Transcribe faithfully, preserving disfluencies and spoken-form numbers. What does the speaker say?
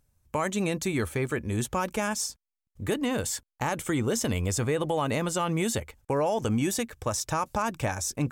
Barging into your favorite news podcasts? Good news. Ad-free listening is available on Amazon Music for all the music plus top podcasts, including